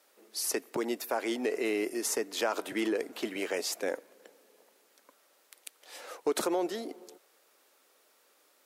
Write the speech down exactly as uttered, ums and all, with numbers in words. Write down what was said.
cette poignée de farine et cette jarre d'huile qui lui reste. Autrement dit,